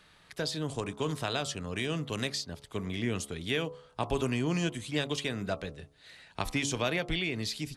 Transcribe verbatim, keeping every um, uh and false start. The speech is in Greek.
έκταση των χωρικών θαλάσσιων ορίων των έξι ναυτικών μιλίων στο Αιγαίο από τον Ιούνιο του χίλια εννιακόσια ενενήντα πέντε. Αυτή η σοβαρή απειλή ενισχύθηκε